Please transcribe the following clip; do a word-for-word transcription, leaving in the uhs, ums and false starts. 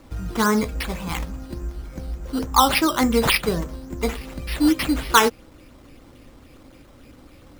done to him. He also understood the key to fight